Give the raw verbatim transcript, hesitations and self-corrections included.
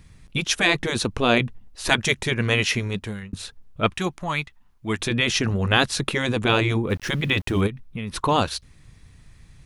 Each factor is applied subject to diminishing returns, up to a point where its addition will not secure the value attributed to it in its cost.